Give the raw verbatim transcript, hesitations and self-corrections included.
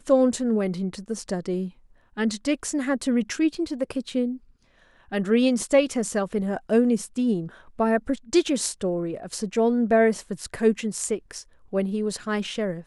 Thornton went into the study, and Dixon had to retreat into the kitchen and reinstate herself in her own esteem by a prodigious story of Sir John Beresford's coach and six when he was High Sheriff.